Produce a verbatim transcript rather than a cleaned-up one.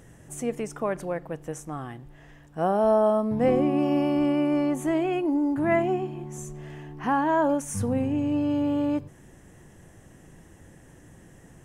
See if these chords work with this line. Amazing grace, how sweet